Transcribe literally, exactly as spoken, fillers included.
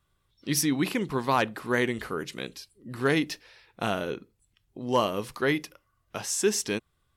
You see, we can provide great encouragement, great uh, love, great assistance